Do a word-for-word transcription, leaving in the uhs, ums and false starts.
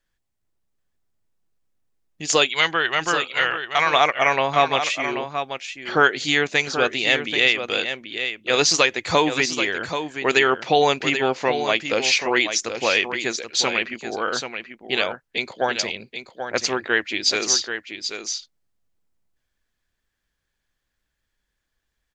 He's like, remember, remember, like, remember, remember I don't know, I don't, I don't know how much you, I don't know how much you heard, hear things about the N B A, but the N B A, but, you know, this is like the COVID year, like the COVID where they were pulling people from like the streets to play because so many people were, so many people, you know, in quarantine. In quarantine, that's where grape juice is. That's where grape juice is.